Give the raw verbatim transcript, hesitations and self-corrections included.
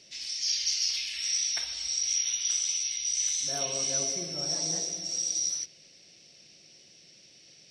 Bèo bèo xinh rồi anh đấy.